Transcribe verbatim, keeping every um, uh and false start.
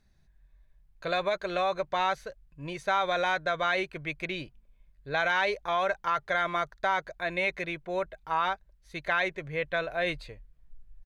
क्लबक लगपास निसाँवला दबाइक बिकरी, लड़ाइ आओर आक्रामकताक अनेक रिपोट आ सिकाइति भेटल अछि।